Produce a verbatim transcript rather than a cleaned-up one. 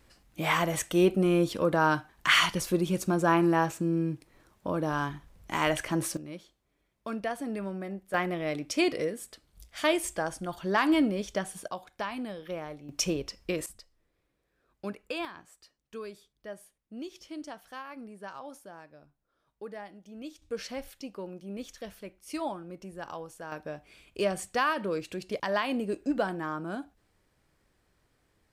ja, das geht nicht oder ah, das würde ich jetzt mal sein lassen oder ah, das kannst du nicht. Und das in dem Moment seine Realität ist, heißt das noch lange nicht, dass es auch deine Realität ist. Und erst durch das Nicht-Hinterfragen dieser Aussage oder die Nicht-Beschäftigung, die Nicht-Reflexion mit dieser Aussage, erst dadurch, durch die alleinige Übernahme,